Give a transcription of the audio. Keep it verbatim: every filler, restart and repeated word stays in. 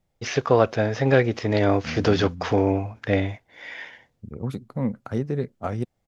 있을 것 같다는 생각이 드네요. 뷰도 음, 좋고, 네. 네, 혹시 그럼 아이들이, 아이